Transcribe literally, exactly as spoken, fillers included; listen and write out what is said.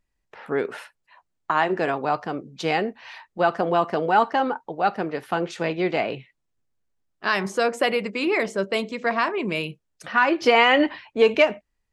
proof. I'm going to welcome Jen. Welcome, welcome, welcome. Welcome to Feng Shui Your Day. I'm so excited to be here. So thank you for having me. Hi, Jen. You get